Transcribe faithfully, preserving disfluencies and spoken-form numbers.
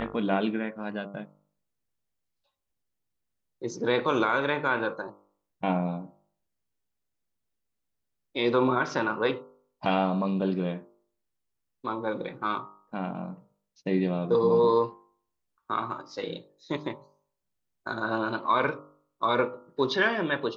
को लाल ग्रह कहा जाता है? इस ग्रह को लाल ग्रह कहा जाता है? हाँ ये तो मार्स है ना भाई। हाँ मंगल ग्रह। मंगल ग्रह हाँ। हाँ सही जवाब है तो तुम्हारा। हाँ हाँ सही है। अ, और और पूछ रहे हैं मैं पूछ